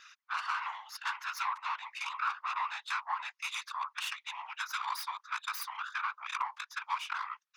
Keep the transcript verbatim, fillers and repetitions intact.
و هنوز انتظار داریم که این رهبران جوان دیجیتال به شکلی معجزه‌آسا تجسم خردهای رابطه باشند.